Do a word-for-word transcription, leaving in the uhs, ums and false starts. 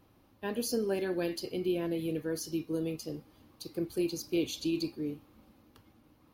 Anderson later went to Indiana University Bloomington to complete his PhD degree.